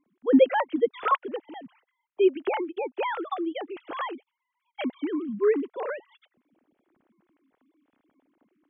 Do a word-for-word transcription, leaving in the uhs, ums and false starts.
When they got to the top of the fence, they began to get down on the other side, and soon were in the forest.